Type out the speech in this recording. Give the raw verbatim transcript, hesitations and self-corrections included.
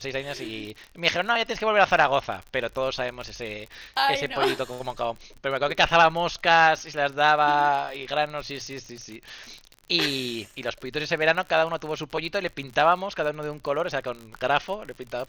seis años y me dijeron, no, ya tienes que volver a Zaragoza, pero todos sabemos ese Ay, ese no. pollito como acabó. Pero me acuerdo que cazaba moscas y se las daba y granos, sí, sí, sí, sí. Y, y los pollitos ese verano, cada uno tuvo su pollito y le pintábamos, cada uno de un color, o sea, con grafo, le pintábamos